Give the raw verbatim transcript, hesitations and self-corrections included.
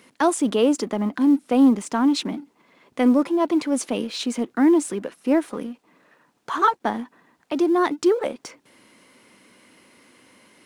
Elsie gazed at them in unfeigned astonishment. Then, looking up into his face, she said earnestly but fearfully, "Papa, I did not do it."